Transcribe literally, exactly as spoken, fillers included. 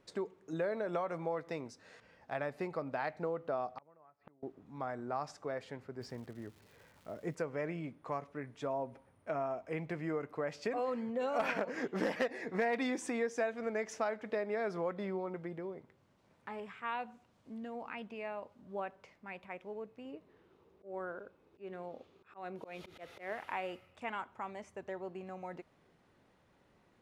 to learn a lot of more things. And I think on that note, uh, I want to ask you my last question for this interview. Uh, it's a very corporate job uh, interviewer question. Oh no! where, where do you see yourself in the next five to ten years? What do you want to be doing? I have no idea what my title would be, or you know how I'm going to get there. I cannot promise that there will be no more